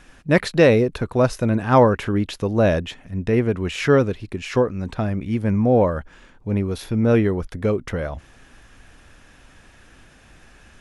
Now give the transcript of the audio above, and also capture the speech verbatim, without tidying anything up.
Next day it took less than an hour to reach the ledge, and David was sure that he could shorten the time even more when he was familiar with the goat trail.